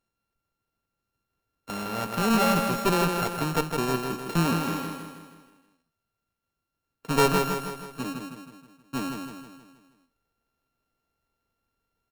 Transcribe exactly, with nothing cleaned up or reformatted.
아, 그러면 거꾸로 작은 것도 근데